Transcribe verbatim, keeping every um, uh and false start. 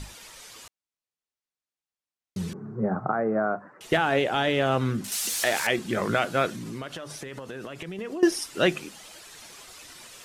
Yeah, I, uh, yeah, I, I, um, I, I, you know, not, not much else to say about it. Like, I mean, it was like,